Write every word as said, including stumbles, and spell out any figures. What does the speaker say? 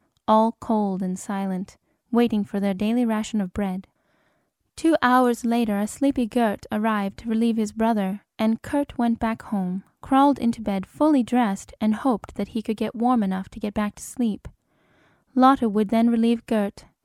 all cold and silent, waiting for their daily ration of bread. Two hours later a sleepy Gert arrived to relieve his brother, and Kurt went back home, crawled into bed fully dressed, and hoped that he could get warm enough to get back to sleep. Lotte would then relieve Gert,